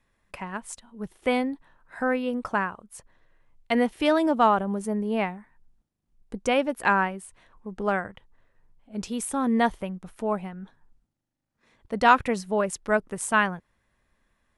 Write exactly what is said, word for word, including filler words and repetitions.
cast with thin, hurrying clouds, and the feeling of autumn was in the air. But David's eyes were blurred, and he saw nothing before him. The doctor's voice broke the silence.